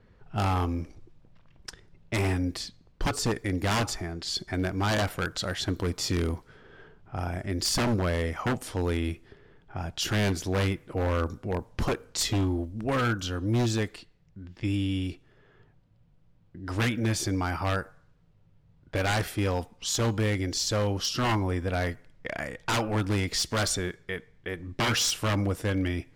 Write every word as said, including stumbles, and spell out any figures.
um, and puts it in God's hands, and that my efforts are simply to, uh, in some way, hopefully, uh, translate or or put to words or music the greatness in my heart that I feel so big and so strongly that I, I outwardly express it. It it bursts from within me.